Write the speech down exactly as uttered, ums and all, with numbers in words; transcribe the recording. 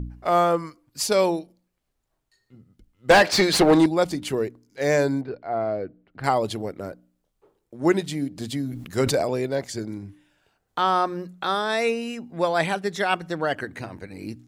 Um, so back to, so when you left Detroit and uh, college and whatnot, when did you, did you go to L A N X and? Um, I, well, I had the job at the record company.